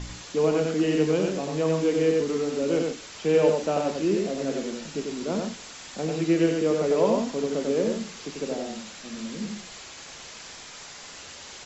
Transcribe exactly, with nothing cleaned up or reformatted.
여호와는 그의 이름을 망령되게 부르는 자를 죄 없다 하지 아니하리라. 안식일을 기억하여 거룩하게 지키라. 아멘.